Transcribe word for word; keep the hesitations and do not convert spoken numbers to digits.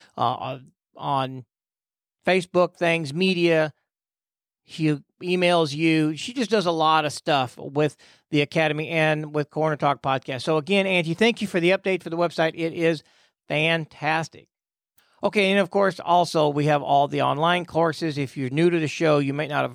uh, on Facebook things, media. She emails you. She just does a lot of stuff with the Academy and with Corner Talk Podcast. So again, Angie, thank you for the update for the website. It is fantastic. Okay, and of course, also, we have all the online courses. If you're new to the show, you might not have